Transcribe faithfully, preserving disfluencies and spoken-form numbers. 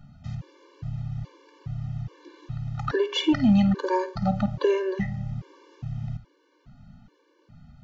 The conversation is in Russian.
Включи Ленинград Лабутены.